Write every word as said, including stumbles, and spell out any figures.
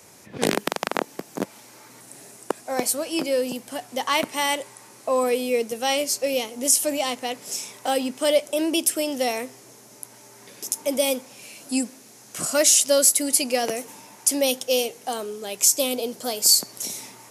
Hmm. Alright, so what you do is you put the iPad or your device, oh yeah, this is for the iPad, uh, you put it in between there, and then you push those two together to make it um, like stand in place.